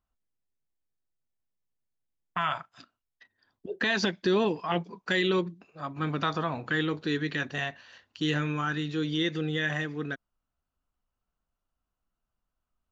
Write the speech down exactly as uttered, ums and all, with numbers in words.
हाँ, वो कह सकते हो। अब कई लोग, अब मैं बता तो रहा हूँ, कई लोग तो ये भी कहते हैं कि हमारी जो ये दुनिया है वो